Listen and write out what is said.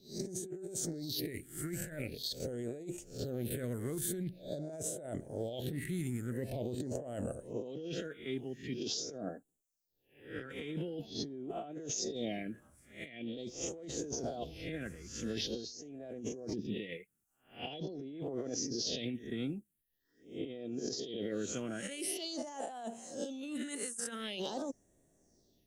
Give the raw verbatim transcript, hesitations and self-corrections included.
Consider this a lean state. Three candidates, Kari Lake, Reverend Taylor Rosen, and Matt Salmon, are all competing in the Republican primary. Voters are able to discern. They're able to understand and make choices about candidates. We're seeing that in Georgia today. I believe we're going to see the same thing in the state of Arizona. They say that uh, the movement is dying. I don't